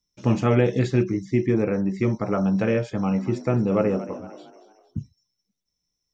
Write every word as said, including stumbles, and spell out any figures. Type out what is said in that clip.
responsable es el principio de rendición parlamentaria se manifiestan de varias formas.